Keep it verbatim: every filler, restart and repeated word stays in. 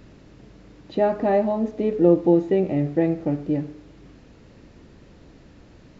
Chia Kiah Hong Steve Lau Poo Seng and Frank Cloutier